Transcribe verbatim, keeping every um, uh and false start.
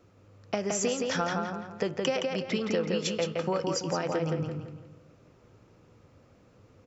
At the same time, the gap between the rich and poor is widening.